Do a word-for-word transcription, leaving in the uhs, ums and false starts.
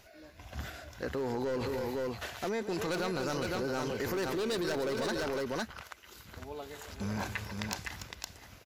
এইটো হৈ গ'ল হৈ গ'ল আমি কোনফালে যাম নাজানো যাম এইফালে এইফালে আমি যাব লাগিব না যাব লাগিব না হ'ব লাগে